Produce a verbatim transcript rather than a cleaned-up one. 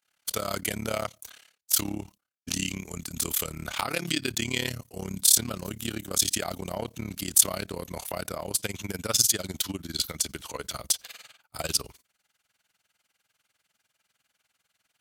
der Agenda zu liegen. Und insofern harren wir der Dinge und sind mal neugierig, was sich die Argonauten G zwei dort noch weiter ausdenken, denn das ist die Agentur, die das Ganze betreut hat. Also,